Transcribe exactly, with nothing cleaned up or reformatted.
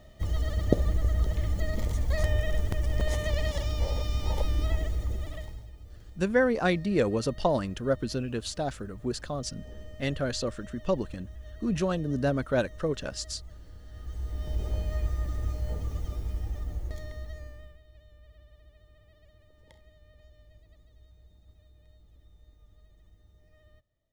The very idea was appalling to Representative Stafford of Wisconsin, anti-suffrage Republican, who joined in the Democratic protests.